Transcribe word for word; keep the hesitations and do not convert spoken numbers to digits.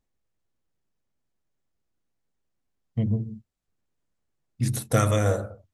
Uhum. E tu estava